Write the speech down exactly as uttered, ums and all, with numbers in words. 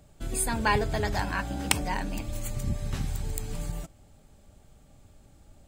Isang balot talaga ang aking ginagamit.